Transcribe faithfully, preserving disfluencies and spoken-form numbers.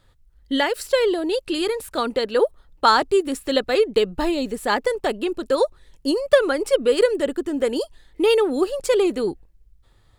లైఫ్స్టైల్లోని clearance కౌంటర్లో party దుస్తులపై డెబ్బై ఐదు శాతం తగ్గింపుతో ఇంత మంచి బేరం దొరుకుతుందని నేను ఊహించలేదు.